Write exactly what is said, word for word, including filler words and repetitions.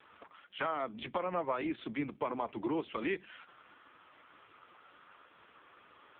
já de Paranavaí subindo para o Mato Grosso ali.